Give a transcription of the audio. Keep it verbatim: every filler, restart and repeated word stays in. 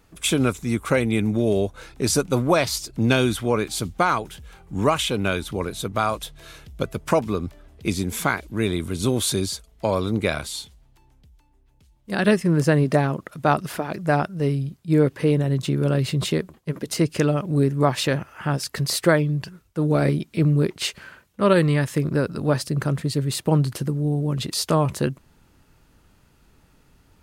of the Ukrainian war is that the West knows what it's about, Russia knows what it's about, but the problem is in fact really resources, oil and gas. Yeah, I don't think there's any doubt about the fact that the European energy relationship, in particular with Russia, has constrained the way in which not only I think that the Western countries have responded to the war once it started,